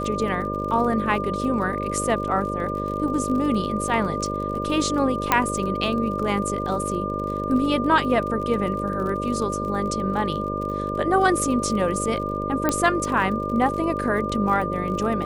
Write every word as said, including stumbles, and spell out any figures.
after dinner, all in high good humor except Arthur, who was moody and silent, occasionally casting an angry glance at Elsie, whom he had not yet forgiven for her refusal to lend him money. But no one seemed to notice it, and for some time nothing occurred to mar their enjoyment.